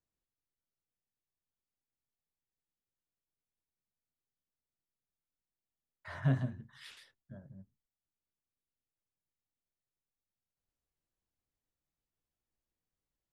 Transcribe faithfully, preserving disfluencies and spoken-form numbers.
嗯嗯